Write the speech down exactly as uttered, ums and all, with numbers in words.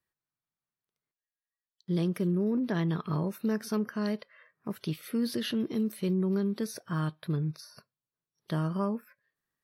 Lenke nun deine Aufmerksamkeit auf die physischen Empfindungen des Atmens, darauf,